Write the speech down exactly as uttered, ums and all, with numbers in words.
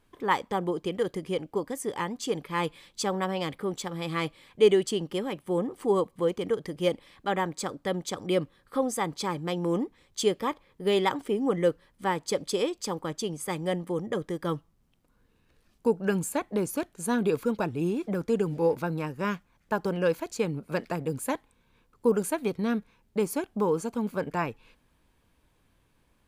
lại toàn bộ tiến độ thực hiện của các dự án triển khai trong năm hai nghìn không trăm hai mươi hai để điều chỉnh kế hoạch vốn phù hợp với tiến độ thực hiện, bảo đảm trọng tâm trọng điểm, không dàn trải manh mún, chia cắt, gây lãng phí nguồn lực và chậm trễ trong quá trình giải ngân vốn đầu tư công. Cục Đường sắt đề xuất giao địa phương quản lý đầu tư đường bộ vào nhà ga, tạo thuận lợi phát triển vận tải đường sắt. Cục Đường sắt Việt Nam đề xuất Bộ Giao thông Vận tải